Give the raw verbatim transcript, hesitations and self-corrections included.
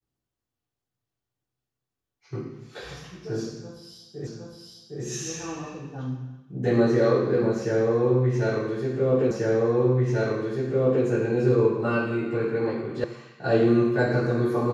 Entonces, es, es demasiado, demasiado bizarro. Yo siempre voy a pensar en eso, Bob Marley, por ejemplo, de Michael Jackson. Hay un cantante muy famoso